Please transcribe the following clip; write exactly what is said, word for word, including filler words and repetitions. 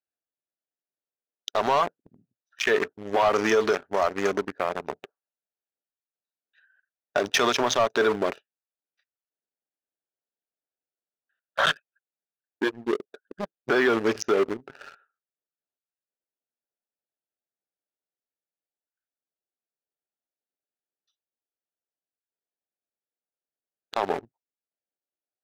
Ama şey vardiyalı, vardiyalı bir kahraman. Yani çalışma saatlerim var. Ne görmek isterdin? Tamam.